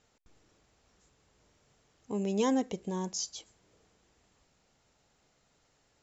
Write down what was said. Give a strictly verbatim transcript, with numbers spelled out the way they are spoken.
у меня на пятнадцать